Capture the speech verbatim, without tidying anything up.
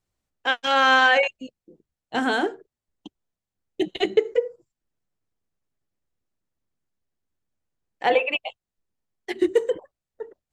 Ay, ajá. Alegría.